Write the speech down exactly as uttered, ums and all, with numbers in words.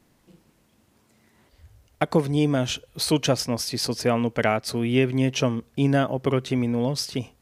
Ako vnímaš v súčasnosti sociálnu prácu? Je v niečom iná oproti minulosti?